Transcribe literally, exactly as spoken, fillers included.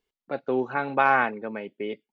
ประตูข้างบ้านก็ไม่ปิด